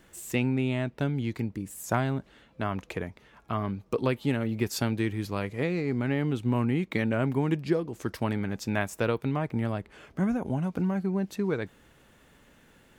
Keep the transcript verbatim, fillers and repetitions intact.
sing the anthem. You can be silent. No, I'm kidding. Um, but like, you know, you get some dude who's like, hey, my name is Monique and I'm going to juggle for twenty minutes. And that's that open mic. And you're like, remember that one open mic we went to where the